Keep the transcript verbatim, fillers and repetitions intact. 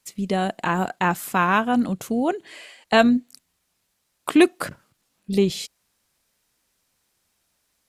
wieder er- erfahren und tun. Ähm, glücklich.